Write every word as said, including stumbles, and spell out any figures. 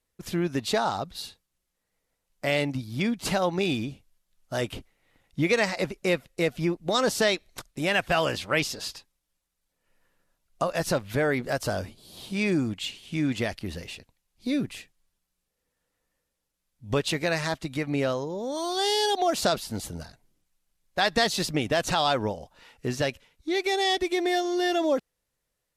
through the jobs and you tell me, like, you're going to, if, if, if you want to say the N F L is racist, oh, that's a very, that's a huge, huge accusation. Huge. But you're going to have to give me a little more substance than that. That that's just me. That's how I roll. Is like, you're going to have to give me a little more.